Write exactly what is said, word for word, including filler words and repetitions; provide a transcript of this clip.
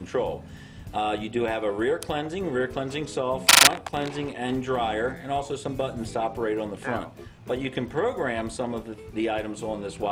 control. Uh, you do have a rear cleansing, rear cleansing self, front cleansing and dryer, and also some buttons to operate on the front. But you can program some of the, the items on this